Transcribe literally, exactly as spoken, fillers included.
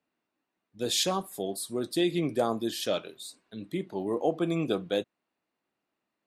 The shopfolks were taking down their shutters, and people were opening their bedrooms.